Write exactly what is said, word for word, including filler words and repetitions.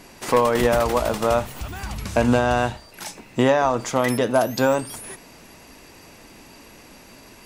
for yeah, whatever, and uh, yeah, I'll try and get that done.